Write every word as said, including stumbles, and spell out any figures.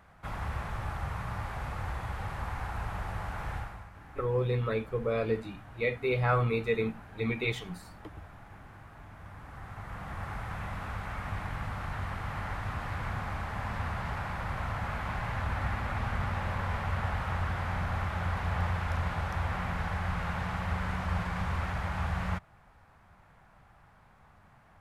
Role in microbiology, yet they have major im- limitations.